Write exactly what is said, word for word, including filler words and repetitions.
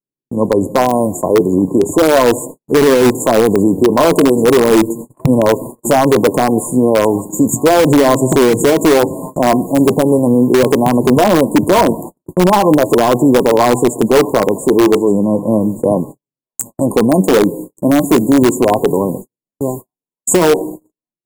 Nobody's buying, fire the V P of sales, literally fire the V P of marketing, literally, you know, founder becomes, you know, chief strategy officer, et cetera, um, and depending on the economic environment, keep going. We have a methodology that allows us to build products iteratively and, and um, incrementally, and actually do this rapid learning. Yeah. So,